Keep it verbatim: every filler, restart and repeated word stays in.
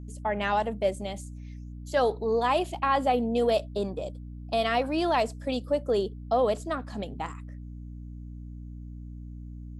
are now out of business. So life as I knew it ended. And I realized pretty quickly, oh, it's not coming back.